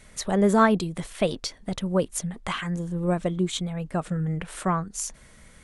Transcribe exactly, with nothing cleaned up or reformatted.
as well as I do, the fate that awaits him at the hands of the revolutionary government of France.